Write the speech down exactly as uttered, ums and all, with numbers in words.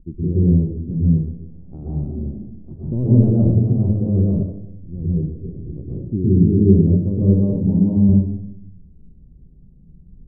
Because, you know, um, I started out, I started out, you know, like, like, I started out with my mom.